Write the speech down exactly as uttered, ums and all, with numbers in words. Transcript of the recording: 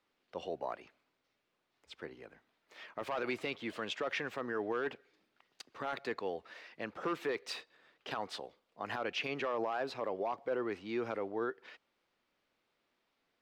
the whole body. Let's pray together. Our Father, we thank you for instruction from your word, practical and perfect counsel on how to change our lives, how to walk better with you, how to work